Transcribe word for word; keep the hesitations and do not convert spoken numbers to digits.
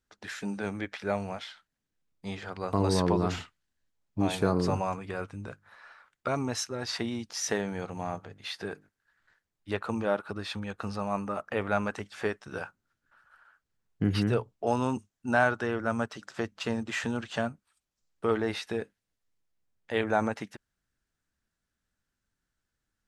Düşündüğüm bir plan var. İnşallah Allah nasip Allah. olur. Aynen İnşallah. zamanı geldiğinde. Ben mesela şeyi hiç sevmiyorum abi. İşte yakın bir arkadaşım yakın zamanda evlenme teklifi etti de. Hı hı. İşte onun nerede evlenme teklif edeceğini düşünürken böyle işte evlenme teklif